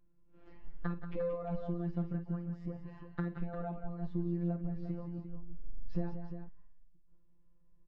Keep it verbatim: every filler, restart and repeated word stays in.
¿A qué hora sube esa frecuencia? ¿A qué hora puede subir la presión? O sea,